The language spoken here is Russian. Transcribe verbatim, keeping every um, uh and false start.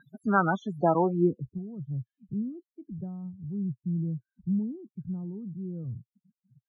на наше здоровье тоже. И не всегда выяснили мы технологии